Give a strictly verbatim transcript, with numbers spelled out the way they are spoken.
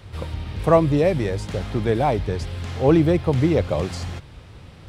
From the heaviest to the lightest, all Iveco vehicles